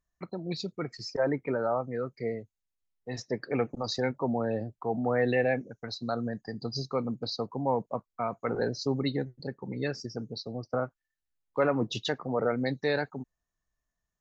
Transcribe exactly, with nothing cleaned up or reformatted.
parte muy superficial y que le daba miedo que, este, que lo conocieran como, eh, como él era personalmente. Entonces, cuando empezó como a, a perder su brillo, entre comillas, y se empezó a mostrar con la muchacha como realmente era, como